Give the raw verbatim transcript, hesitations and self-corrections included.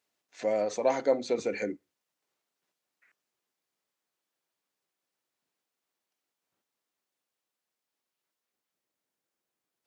فصراحة كان مسلسل حلو.